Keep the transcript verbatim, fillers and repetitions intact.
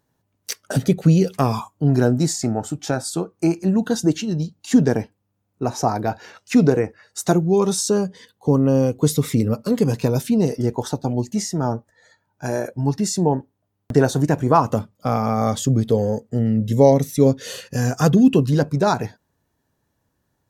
anche qui ha un grandissimo successo e Lucas decide di chiudere la saga, chiudere Star Wars con eh, questo film, anche perché alla fine gli è costata moltissima, eh, moltissimo della sua vita privata, ha subito un divorzio, eh, ha dovuto dilapidare